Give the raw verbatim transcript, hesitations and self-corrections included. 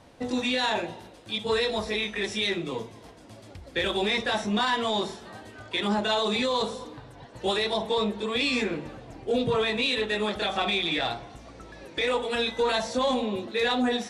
Estudiar y podemos seguir creciendo, pero con estas manos que nos ha dado Dios podemos construir un porvenir de nuestra familia. Pero con el corazón le damos el